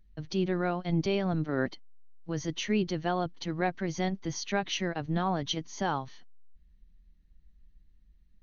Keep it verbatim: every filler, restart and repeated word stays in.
of Diderot and d'Alembert, was a tree developed to represent the structure of knowledge itself.